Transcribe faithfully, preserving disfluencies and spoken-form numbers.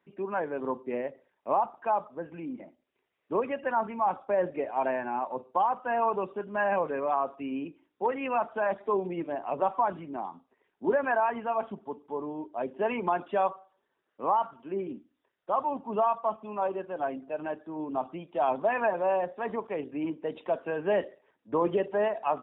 turnaj v Evropě, Lapka ve Zlíně. Dojděte na Zimář P S G Arena od pátého do sedmého devátého podívat se, jak to umíme a zafandit nám. Budeme rádi za vašu podporu a i celý manšaft Lap Zlín. Tabulku zápasů najdete na internetu na síťách w w w tečka sledhokejzlín tečka cé zet. Dojděte a